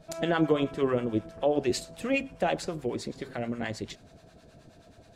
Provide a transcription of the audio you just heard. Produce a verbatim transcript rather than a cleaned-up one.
And I'm going to run with all these three types of voicings to harmonize each other.